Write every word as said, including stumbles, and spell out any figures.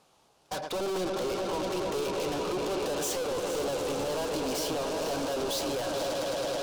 Actualmente compite en el grupo tercero de la Primera División de Andalucía.